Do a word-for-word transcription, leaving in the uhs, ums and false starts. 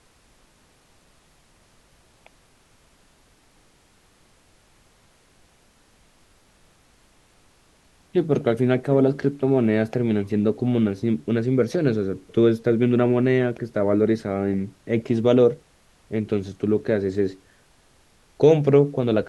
Sí, porque al fin y al cabo las criptomonedas terminan siendo como unas, in- unas inversiones. O sea, tú estás viendo una moneda que está valorizada en X valor, entonces tú lo que haces es compro cuando la